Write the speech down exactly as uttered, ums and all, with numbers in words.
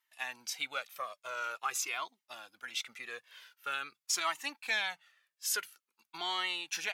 and he worked for uh, I C L, uh, the British computer firm. So I think uh, sort of my trajectory